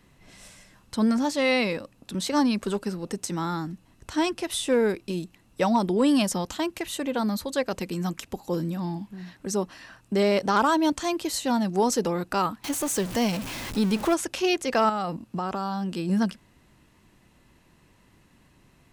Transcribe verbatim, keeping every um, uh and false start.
저는 사실 좀 시간이 부족해서 못했지만 타임캡슐 이 영화 노잉에서 타임캡슐이라는 소재가 되게 인상 깊었거든요. 음. 그래서 내 나라면 타임캡슐 안에 무엇을 넣을까 했었을 때 이 니콜라스 케이지가 말한 게 인상 깊